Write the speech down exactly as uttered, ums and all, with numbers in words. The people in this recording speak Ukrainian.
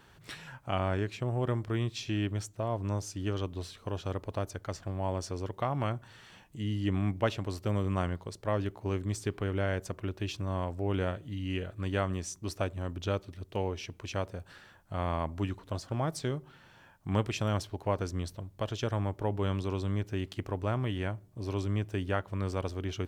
А якщо ми говоримо про інші міста, в нас є вже досить хороша репутація, яка сформувалася з роками, і ми бачимо позитивну динаміку. Справді, коли в місті появляється політична воля і наявність достатнього бюджету для того, щоб почати будь-яку трансформацію, ми починаємо спілкуватися з містом. В першу чергу ми пробуємо зрозуміти, які проблеми є, зрозуміти, як вони зараз вирішують